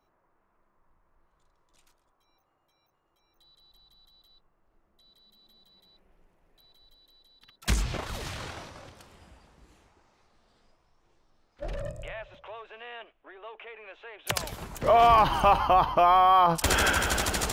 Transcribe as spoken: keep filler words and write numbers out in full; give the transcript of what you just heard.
Gas is closing in. Relocating the safe zone. Oh,